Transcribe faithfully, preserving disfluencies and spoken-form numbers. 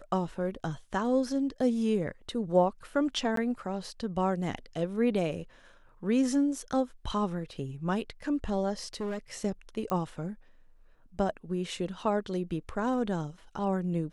offered a thousand a year to walk from Charing Cross to Barnet every day, reasons of poverty might compel us to accept the offer, but we should hardly be proud of our new